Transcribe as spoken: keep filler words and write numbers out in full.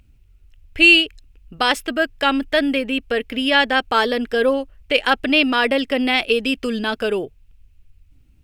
फ्ही वास्तवक कम्म धंदे दी प्रक्रिया दा पालन करो ते अपने माडल कन्नै एह्‌दी तुलना करो।